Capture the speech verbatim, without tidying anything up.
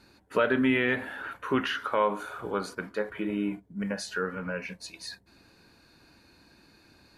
Vladimir Puchkov was the Deputy Minister of Emergencies.